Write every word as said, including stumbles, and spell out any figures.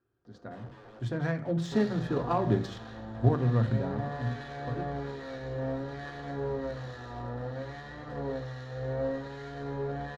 Dus er zijn ontzettend veel audits worden er gedaan.